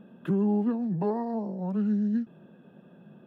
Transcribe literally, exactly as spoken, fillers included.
groove your body.